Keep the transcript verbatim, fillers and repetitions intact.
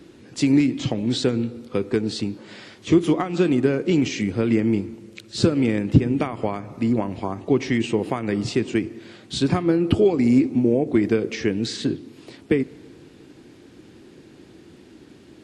经历重生和更新。求主按着你的应许和怜悯，赦免田大华、李婉华过去所犯的一切罪，使他们脱离魔鬼的权势，被